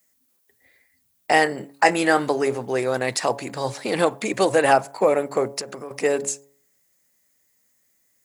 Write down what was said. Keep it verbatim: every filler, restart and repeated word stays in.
And I mean, unbelievably, when I tell people, you know, people that have quote unquote typical kids,